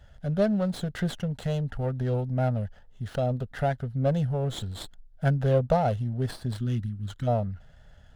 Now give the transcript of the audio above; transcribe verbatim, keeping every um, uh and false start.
And then when Sir Tristram came toward the old manor, he found the track of many horses, and thereby he wist his lady was gone.